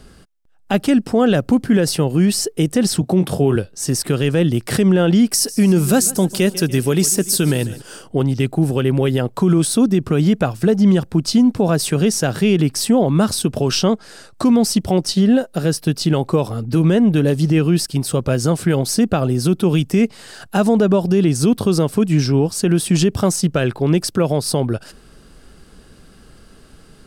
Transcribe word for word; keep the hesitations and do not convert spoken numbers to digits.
À quel point la population russe est-elle sous contrôle? C'est ce que révèlent les Kremlin Leaks, une vaste enquête dévoilée cette semaine. On y découvre les moyens colossaux déployés par Vladimir Poutine pour assurer sa réélection en mars prochain. Comment s'y prend-il? Reste-t-il encore un domaine de la vie des Russes qui ne soit pas influencé par les autorités? Avant d'aborder les autres infos du jour, c'est le sujet principal qu'on explore ensemble.